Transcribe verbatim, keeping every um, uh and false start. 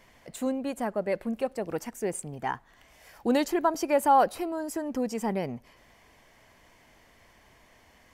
준비 작업에 본격적으로 착수했습니다. 오늘 출범식에서 최문순 도지사는